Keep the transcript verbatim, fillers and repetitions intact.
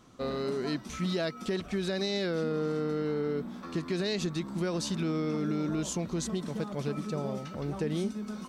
Euh, et puis il y a quelques années, euh, quelques années j'ai découvert aussi le, le, le son cosmique en fait, quand j'habitais en, en Italie.